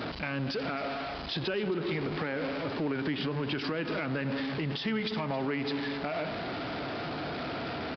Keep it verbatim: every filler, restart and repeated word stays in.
And uh, today we're looking at the prayer of Paul in Ephesians one we just read, and then in two weeks' time I'll read uh,